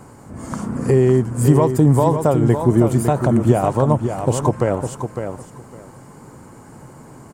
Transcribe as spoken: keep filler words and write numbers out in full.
E di volta in volta le curiosità cambiavano, ho scoperto.